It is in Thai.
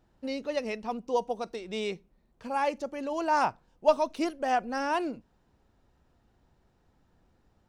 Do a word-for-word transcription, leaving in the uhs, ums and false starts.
นี้ก็ยังเห็นทำตัวปกติดีใครจะไปรู้ล่ะว่าเขาคิดแบบนั้น